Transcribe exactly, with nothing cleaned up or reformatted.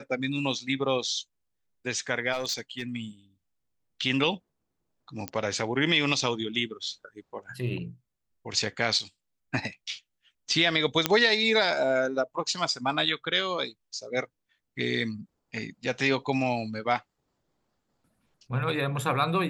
también unos libros descargados aquí en mi Kindle, como para desaburrirme, y unos audiolibros, ahí por, sí. por si acaso. Sí, amigo, pues voy a ir a, a la próxima semana, yo creo, y pues a ver, eh, eh, ya te digo cómo me va. Bueno, ya iremos hablando y